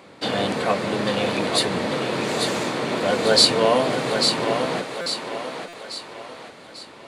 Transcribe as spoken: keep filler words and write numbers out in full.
And probably many of you too. God bless you all. God bless you all. God bless you all.